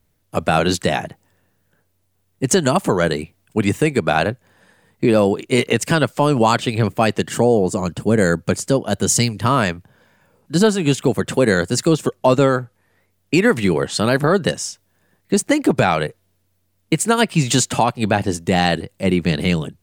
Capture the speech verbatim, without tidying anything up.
about his dad. It's enough already when you think about it. You know, it, it's kind of fun watching him fight the trolls on Twitter, but still at the same time, this doesn't just go for Twitter. This goes for other interviewers, and I've heard this. Just think about it. It's not like he's just talking about his dad, Eddie Van Halen.